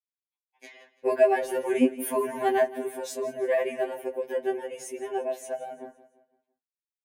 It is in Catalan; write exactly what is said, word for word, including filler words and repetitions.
Poc abans de morir fou nomenat professor honorari de la Facultat de Medicina de Barcelona.